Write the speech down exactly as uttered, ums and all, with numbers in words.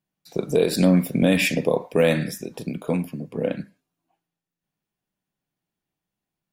that there is no information about brains that didn't come from a brain.